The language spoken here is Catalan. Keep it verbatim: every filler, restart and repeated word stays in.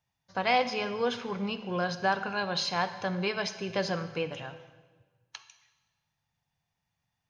A les parets hi ha dues fornícules d'arc rebaixat també bastides en pedra.